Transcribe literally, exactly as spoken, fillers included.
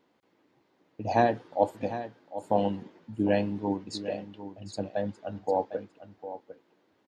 It had often found Durango distant and sometimes uncooperative.